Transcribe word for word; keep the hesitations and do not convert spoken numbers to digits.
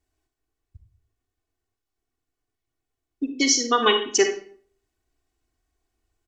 Hiç şaşırmamak için.